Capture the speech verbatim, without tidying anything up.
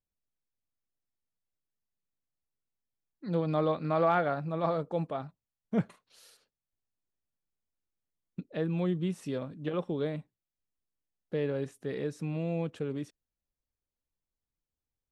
No, no lo, no lo hagas, no lo hagas, compa. Es muy vicio. Yo lo jugué, pero este es mucho el vicio.